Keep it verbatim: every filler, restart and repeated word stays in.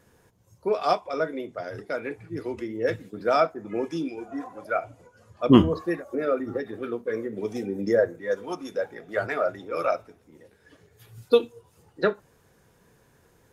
को आप अलग नहीं पाए। एक आइडेंटिटी हो गई है कि गुजरात मोदी मोदी गुजरात। अभी वो स्टेज आने वाली है जिसमें लोग कहेंगे Modi in India India Modi that अभी आने वाली है और आ सकती है। तो जब